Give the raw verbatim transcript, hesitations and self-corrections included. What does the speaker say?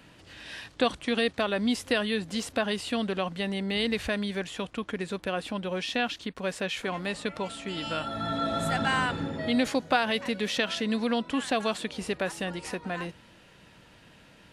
Torturées par la mystérieuse disparition de leur bien-aimé, les familles veulent surtout que les opérations de recherche qui pourraient s'achever en mai se poursuivent. Ça va. Il ne faut pas arrêter de chercher. Nous voulons tous savoir ce qui s'est passé, indique cette Malaisienne.